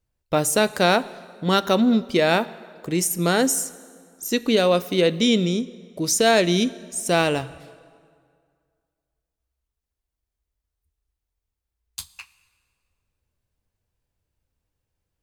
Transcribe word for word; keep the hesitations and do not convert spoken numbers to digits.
Pasaka, mwaka mpya, Christmas, siku ya wafia dini, kusali sala.